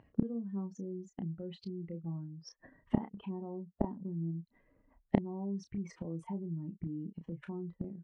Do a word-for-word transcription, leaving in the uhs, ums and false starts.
little houses and bursting big arms, fat cattle, fat women, and all as peaceful as heaven might be if they farmed there.